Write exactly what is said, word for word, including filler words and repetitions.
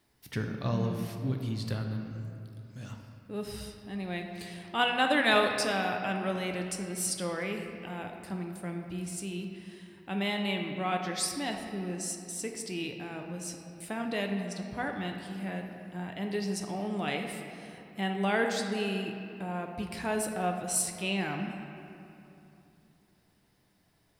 After all of what he's done. And, yeah. Oof. Anyway, on another note, uh, unrelated to this story, uh, coming from B C, a man named Roger Smith, who is sixty, uh, was found dead in his apartment. He had uh, ended his own life, and largely uh, because of a scam.